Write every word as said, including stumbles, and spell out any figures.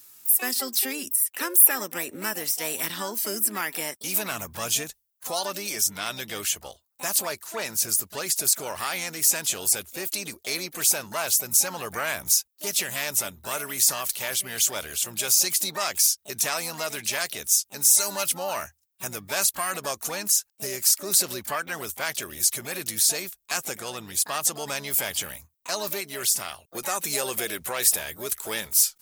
Special treats. Come celebrate Mother's Day at Whole Foods Market. Even on a budget, quality is non-negotiable. That's why Quince is the place to score high-end essentials at fifty to eighty percent less than similar brands. Get your hands on buttery soft cashmere sweaters from just sixty bucks, Italian leather jackets, and so much more. And the best part about Quince, they exclusively partner with factories committed to safe, ethical, and responsible manufacturing. Elevate your style without the elevated price tag with Quince.